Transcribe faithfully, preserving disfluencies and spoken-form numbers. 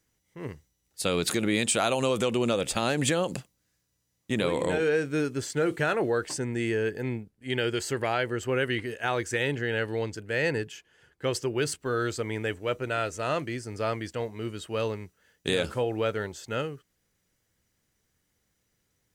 Hmm. So it's going to be interesting. I don't know if they'll do another time jump. You know, well, you know the the snow kind of works in the uh, in you know the survivors, whatever you get, Alexandria and everyone's advantage because the Whisperers. I mean, they've weaponized zombies, and zombies don't move as well in yeah. know, cold weather and snow.